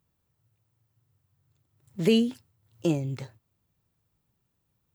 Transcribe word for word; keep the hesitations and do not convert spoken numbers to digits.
The end.